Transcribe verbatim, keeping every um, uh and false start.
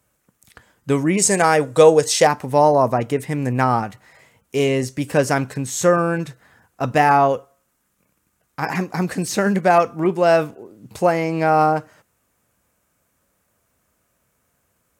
The reason I go with Shapovalov, I give him the nod, is because I'm concerned about I'm I'm concerned about Rublev playing uh,